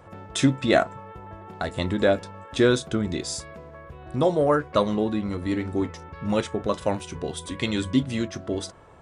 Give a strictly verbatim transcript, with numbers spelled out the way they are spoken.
two P M I can do that just doing this. No more downloading your video and going to multiple platforms to post. You can use BigView to post